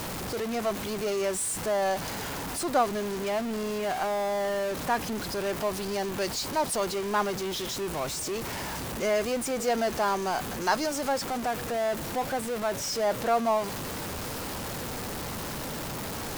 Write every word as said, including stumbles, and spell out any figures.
który niewątpliwie jest cudownym dniem i takim, który powinien być na co dzień. Mamy Dzień Życzliwości, więc jedziemy tam nawiązywać kontakty, pokazywać się, promo